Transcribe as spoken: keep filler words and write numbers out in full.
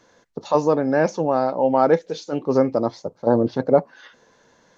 بتحذر الناس وما وما عرفتش تنقذ انت نفسك، فاهم الفكره؟